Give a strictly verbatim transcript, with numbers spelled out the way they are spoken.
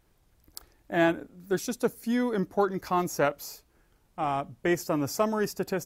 And there's just a few important concepts uh, based on the summary statistics